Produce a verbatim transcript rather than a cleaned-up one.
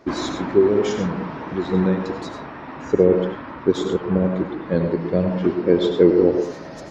This situation resonated throughout the stock market and the country as a whole.